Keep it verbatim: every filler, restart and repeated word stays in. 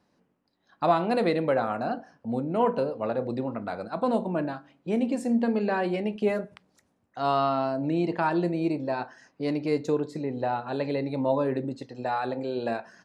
അപ്പോൾ അങ്ങനെ വരുമ്പോഴാണ് മുന്നോട്ട് വളരെ ബുദ്ധിമുട്ടുണ്ടാകുന്നത്. അപ്പോൾ നോക്കുമ്പോൾ എന്നാ എനിക്ക് സിംറ്റം ഇല്ല, എനിക്ക് നീര് കാലിൽ നീരില്ല, എനിക്ക് ചൊറിച്ചിലില്ല, അല്ലെങ്കിൽ എനിക്ക് മുഖം ഇടുമ്പിച്ചിട്ടില്ല, അല്ലെങ്കിൽ